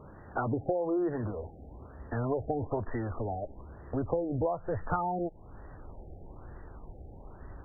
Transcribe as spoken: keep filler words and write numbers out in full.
uh, before we even do. And we're thankful to you for that. We pray you bless this time.